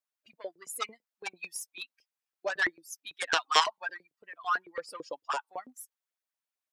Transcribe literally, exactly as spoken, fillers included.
people listen when you speak, whether you speak it out loud, whether you put it on your social platforms.